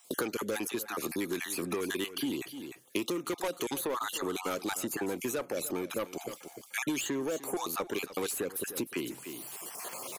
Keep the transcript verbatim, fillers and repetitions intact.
Контрабандистов двигались вдоль реки и только потом сворачивали на относительно безопасную тропу, ведущую в обход запретного сердца степей.